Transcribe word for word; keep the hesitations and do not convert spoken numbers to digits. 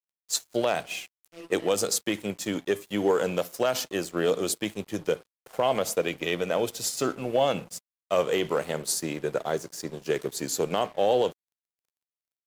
It's flesh. It wasn't speaking to if you were in the flesh, Israel. It was speaking to the promise that he gave, and that was to certain ones of Abraham's seed and to Isaac's seed and Jacob's seed. So not all of